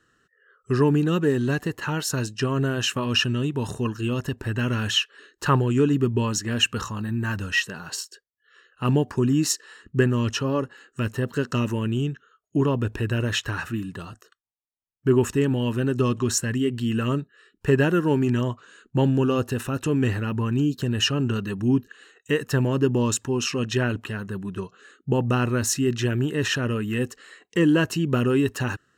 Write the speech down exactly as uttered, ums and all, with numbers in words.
رومینا به علت ترس از جانش و آشنایی با خلقیات پدرش تمایلی به بازگشت به خانه نداشته است. اما پلیس به ناچار و طبق قوانین او را به پدرش تحویل داد. به گفته معاون دادگستری گیلان، پدر رومینا با ملاطفت و مهربانی که نشان داده بود، اعتماد بازپرس را جلب کرده بود و با بررسی جمیع شرایط علتی برای تحویل